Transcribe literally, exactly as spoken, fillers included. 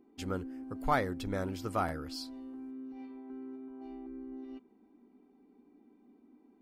regimen required to manage the virus.